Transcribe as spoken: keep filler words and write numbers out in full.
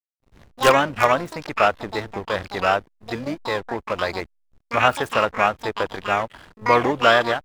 जवान भवानी सिंह की पार्थिव देह दोपहर के बाद दिल्ली एयरपोर्ट पर लाई गई। वहां से सड़क मार्ग से पैतृक गांव बड़ूद लाया गया।